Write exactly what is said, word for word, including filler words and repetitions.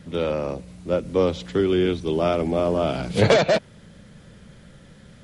Uh, that bus truly is the light of my life.